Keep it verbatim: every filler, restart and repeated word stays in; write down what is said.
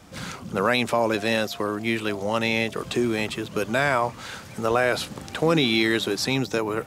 The rainfall events were usually one inch or two inches, but now in the last twenty years it seems that we're